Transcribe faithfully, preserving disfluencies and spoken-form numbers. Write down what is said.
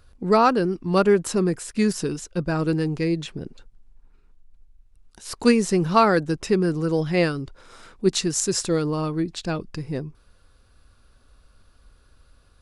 Rawdon muttered some excuses about an engagement, squeezing hard the timid little hand which his sister-in-law reached out to him.